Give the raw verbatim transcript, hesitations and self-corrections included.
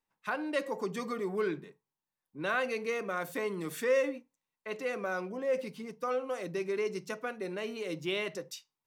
hande koko jogori wulde nange nge ma feñño feewi ete ma nguleki ki tolno e degereji capanɗe nayi e jeetati